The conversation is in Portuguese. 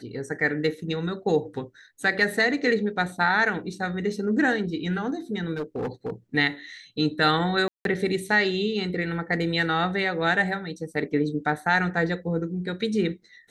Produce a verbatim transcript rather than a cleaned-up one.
Eu só quero definir o meu corpo. Só que a série que eles me passaram estava me deixando grande e não definindo o meu corpo, né? Então eu preferi sair, entrei numa academia nova e agora realmente a série que eles me passaram tá de acordo com o que eu pedi.